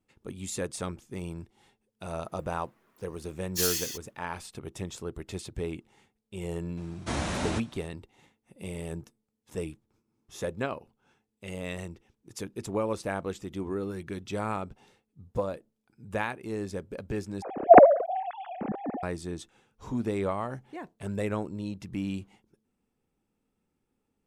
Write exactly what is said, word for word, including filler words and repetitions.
but you said something uh, about there was a vendor that was asked to potentially participate in the weekend, and they said no. And it's a, it's well established. They do a really good job, but that is a, a business that realizes who they are, yeah. and they don't need to be